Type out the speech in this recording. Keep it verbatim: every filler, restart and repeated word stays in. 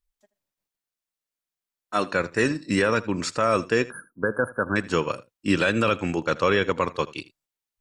Al cartell hi ha de constar el text "Beques Carnet Jove" i l'any de la convocatòria que pertoqui.